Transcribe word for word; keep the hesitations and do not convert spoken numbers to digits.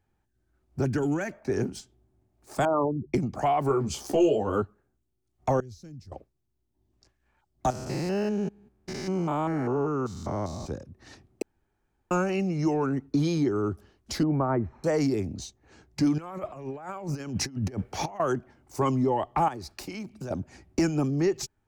The directives found in Proverbs four are essential. Attend my words, said. Incline your ear to my sayings. Do not allow them to depart from your eyes. Keep them in the midst